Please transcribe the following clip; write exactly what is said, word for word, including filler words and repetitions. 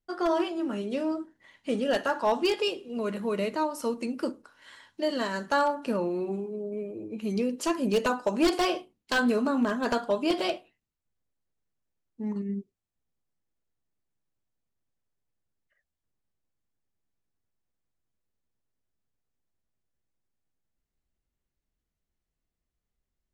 Tao có ấy, nhưng mà hình như hình như là tao có viết ý, ngồi hồi đấy tao xấu tính cực nên là tao kiểu hình như chắc hình như tao có viết đấy, tao nhớ mang máng là tao có viết đấy. Ừ.